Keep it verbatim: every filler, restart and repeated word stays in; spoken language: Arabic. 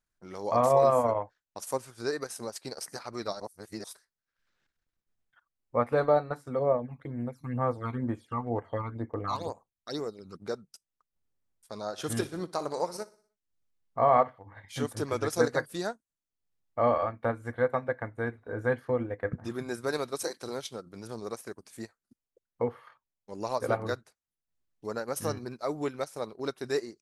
اللي هو اطفال في اه. اطفال في ابتدائي بس ماسكين اسلحه بيضاء في ايدهم. وهتلاقي بقى الناس اللي هو ممكن الناس من وهي صغيرين بيشربوا والحوارات دي كلها عندهم. اه ايوه، ده, ده بجد. فانا شفت مم. الفيلم بتاع لا مؤاخذه. اه عارفه. انت شفت انت المدرسه اللي كان ذكرياتك. فيها. اه انت الذكريات عندك كانت زي زي الفل كده. دي بالنسبه لي مدرسه انترناشونال بالنسبه للمدرسه اللي كنت فيها. اوف. والله يا العظيم لهوي. بجد. وانا مثلا مم. من اول مثلا اولى ابتدائي